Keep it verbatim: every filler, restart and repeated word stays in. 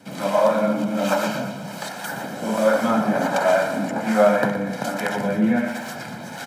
trabajadores de la cultura de la mesa. Una vez más, a la iniciativa de Santiago María.